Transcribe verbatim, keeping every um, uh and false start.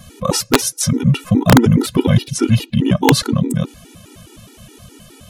Asbestzement vom Anwendungsbereich dieser Richtlinie ausgenommen werden.